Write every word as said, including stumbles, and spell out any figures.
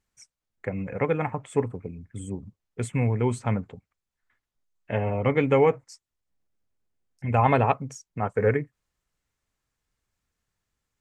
كان الراجل اللي انا حاطط صورته في ال- في الزوم اسمه لويس هامilton. آه الراجل دوت ده عمل عقد مع فيراري.